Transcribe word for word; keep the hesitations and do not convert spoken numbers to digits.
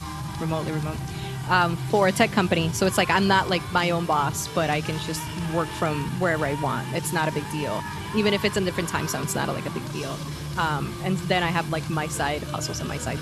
remotely remote, um, for a tech company. So it's like I'm not like my own boss, but I can just work from wherever I want. It's not a big deal. Even if it's in different time zones, it's not like a big deal. Um, and then I have like my side hustles and my side